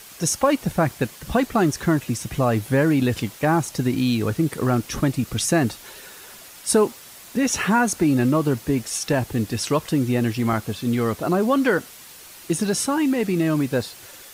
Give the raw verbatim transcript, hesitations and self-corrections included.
Despite the fact that the pipelines currently supply very little gas to the E U, I think around twenty percent. So this has been another big step in disrupting the energy market in Europe. And I wonder, is it a sign maybe, Naomi, that